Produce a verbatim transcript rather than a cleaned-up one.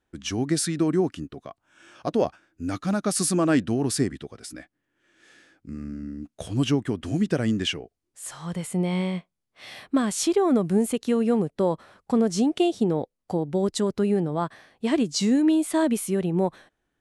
上下水道料金とか、あとはなかなか進まない道路整備とかですね。うーん、この状況どう見たらいいんでしょう。そうですね。まあ資料の分析を読むと、この人件費のこう膨張というのはやはり住民サービスよりも